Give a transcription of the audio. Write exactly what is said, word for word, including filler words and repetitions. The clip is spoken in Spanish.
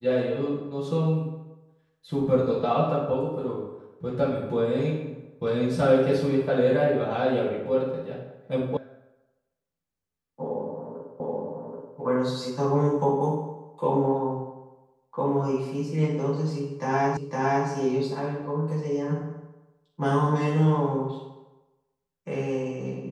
Ya ellos no son súper dotados tampoco, pero pues también pueden, pueden saber que subir escaleras y bajar y abrir puertas, ya. En bu- O, o, bueno, eso sí está como un poco como, como difícil, entonces si está, si está, si ellos saben cómo es que se llama, más o menos, eh,